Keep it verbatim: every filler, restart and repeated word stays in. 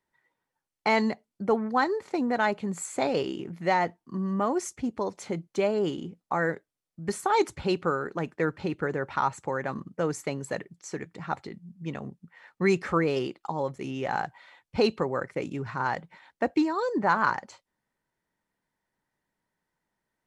And the one thing that I can say that most people today are, besides paper, like their paper, their passport, um, those things that sort of have to, you know, recreate all of the uh, paperwork that you had. But beyond that,